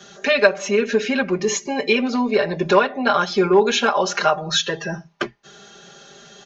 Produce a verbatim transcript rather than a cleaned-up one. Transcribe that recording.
Pilgerziel für viele Buddhisten ebenso wie eine bedeutende archäologische Ausgrabungsstätte.